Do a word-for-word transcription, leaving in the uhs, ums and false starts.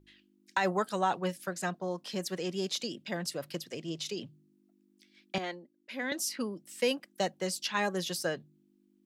I work a lot with, for example, kids with A D H D, parents who have kids with A D H D. And parents who think that this child is just a